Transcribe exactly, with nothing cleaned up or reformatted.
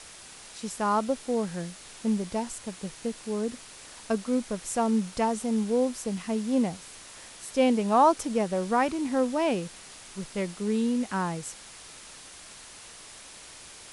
She saw before her, in the dusk of the thick wood, a group of some dozen wolves and hyenas, standing all together right in her way, with their green eyes.